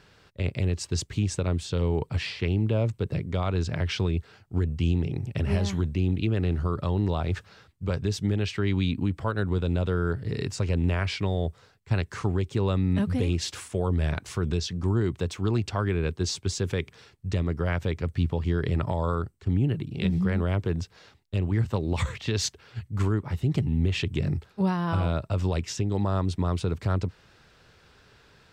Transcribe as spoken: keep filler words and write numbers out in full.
And, and it's this piece that I'm so ashamed of, but that God is actually redeeming and yeah. has redeemed even in her own life. But this ministry, we we partnered with another, it's like a national kind of curriculum-based okay. format for this group that's really targeted at this specific demographic of people here in our community in mm-hmm. Grand Rapids. And we're the largest group, I think, in Michigan. Wow. Uh, of like single moms, moms that have contemplated.